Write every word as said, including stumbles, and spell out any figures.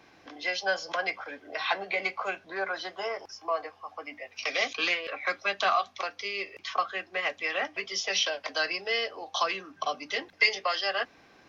جشن زمانی کرد همه گلی کرد دوی روزه ده زمان خودی درکه لی حکومت آق پارتی اتفاقی مهپیره بیدی سر شهرداری مه و قایم آبیدن پنج باجرن